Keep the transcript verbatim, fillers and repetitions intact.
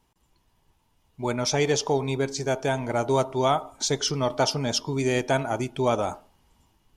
Buenos Airesko Unibertsitatean graduatua, sexu-nortasun eskubideetan aditua da.